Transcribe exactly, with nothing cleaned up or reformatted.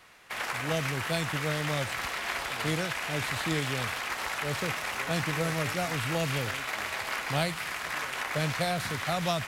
Lovely. Thank you very much. Peter, nice to see you again. Yes, sir. Thank you very much. That was lovely. Mike, fantastic. How about